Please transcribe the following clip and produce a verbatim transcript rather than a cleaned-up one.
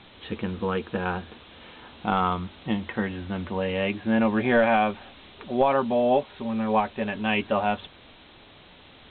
chickens like that, um, and encourages them to lay eggs. And then over here I have a water bowl, so when they're locked in at night they'll have